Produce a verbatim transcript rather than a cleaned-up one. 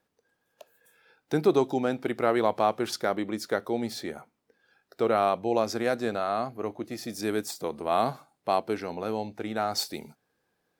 Tento dokument pripravila Pápežská biblická komisia, ktorá bola zriadená v roku tisícdeväťstodva pápežom Levom trinásty.